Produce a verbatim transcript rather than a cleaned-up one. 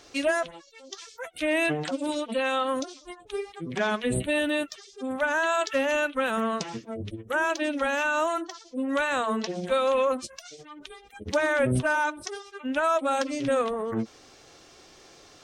Get up, I can't cool down. Got me spinning round and round, round and round, round it goes. Where it stops, nobody knows.